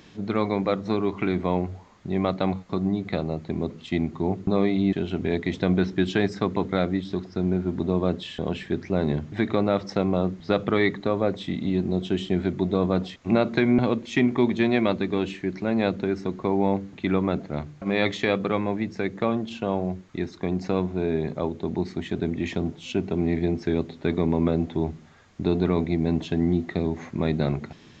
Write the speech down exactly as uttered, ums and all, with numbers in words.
drogą bardzo ruchliwą. Nie ma tam chodnika na tym odcinku. No i żeby jakieś tam bezpieczeństwo poprawić, to chcemy wybudować oświetlenie. Wykonawca ma zaprojektować i jednocześnie wybudować. Na tym odcinku, gdzie nie ma tego oświetlenia, to jest około kilometra. Jak się Abromowice kończą, jest końcowy autobusu siedemdziesiąt trzy, to mniej więcej od tego momentu do drogi Męczenników-Majdanka.